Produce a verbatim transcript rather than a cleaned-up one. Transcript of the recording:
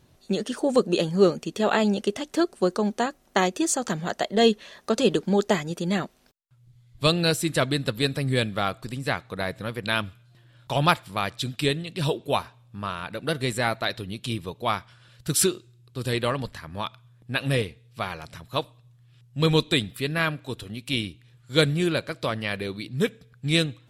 Những cái khu vực bị ảnh hưởng thì theo anh những cái thách thức với công tác tái thiết sau thảm họa tại đây có thể được mô tả như thế nào? Vâng, xin chào biên tập viên Thanh Huyền và quý thính giả của Đài Tiếng nói Việt Nam. Có mặt và chứng kiến những cái hậu quả mà động đất gây ra tại Thổ Nhĩ Kỳ vừa qua, thực sự tôi thấy đó là một thảm họa nặng nề và là thảm khốc. mười một tỉnh phía nam của Thổ Nhĩ Kỳ gần như là các tòa nhà đều bị nứt, nghiêng